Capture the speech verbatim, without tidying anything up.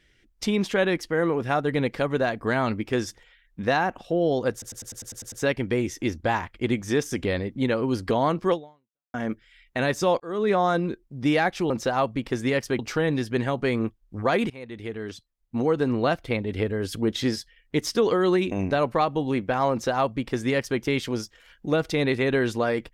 teams try to experiment with how they're going to cover that ground, because that hole at second base is back. It exists again. It, you know, it was gone for a long time. And I saw early on the actual out because the expected trend has been helping right-handed hitters more than left-handed hitters, which is, it's still early. Mm. That'll probably balance out because the expectation was left-handed hitters like